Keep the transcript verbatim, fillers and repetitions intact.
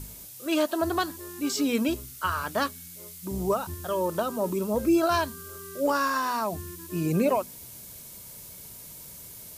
Lihat teman-teman, di sini ada dua roda mobil-mobilan. Wow, ini roda